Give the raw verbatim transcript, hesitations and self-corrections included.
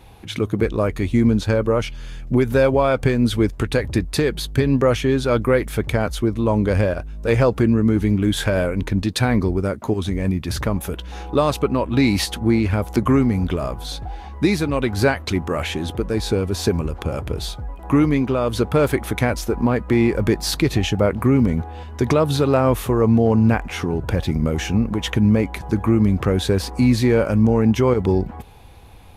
which look a bit like a human's hairbrush. With their wire pins with protected tips, pin brushes are great for cats with longer hair. They help in removing loose hair and can detangle without causing any discomfort. Last but not least, we have the grooming gloves. These are not exactly brushes, but they serve a similar purpose. Grooming gloves are perfect for cats that might be a bit skittish about grooming. The gloves allow for a more natural petting motion, which can make the grooming process easier and more enjoyable.